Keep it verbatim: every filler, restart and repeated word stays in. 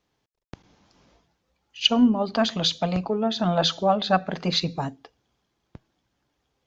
Són moltes les pel·lícules en les quals ha participat.